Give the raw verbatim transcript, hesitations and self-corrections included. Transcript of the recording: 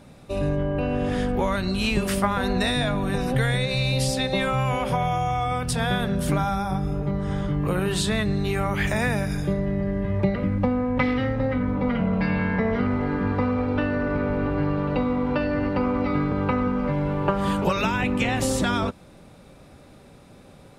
When you find there with grace in your heart and flowers in your hair, well, I guess I'll